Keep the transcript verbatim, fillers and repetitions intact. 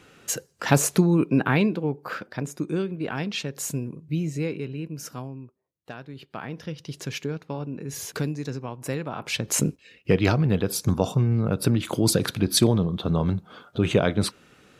Hast du einen Eindruck, kannst du irgendwie einschätzen, wie sehr ihr Lebensraum dadurch beeinträchtigt, zerstört worden ist? Können Sie das überhaupt selber abschätzen? Ja, die haben in den letzten Wochen äh, ziemlich große Expeditionen unternommen durch ihr eigenes